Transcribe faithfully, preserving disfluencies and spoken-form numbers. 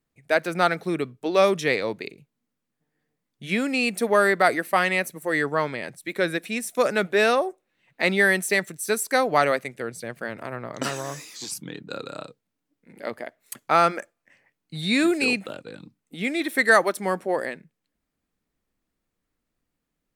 That does not include a below J O B. You need to worry about your finance before your romance. Because if he's footing a bill and you're in San Francisco, why do I think they're in San Fran? I don't know. Am I wrong? You just made that up. Okay. Um, you, you need that in. You need to figure out what's more important.